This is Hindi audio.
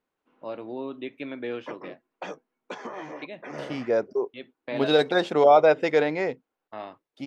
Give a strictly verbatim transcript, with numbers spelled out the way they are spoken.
और वो देख के मैं बेहोश हो गया। ठीक है ठीक है, तो मुझे लगता है शुरुआत ऐसे करेंगे हाँ कि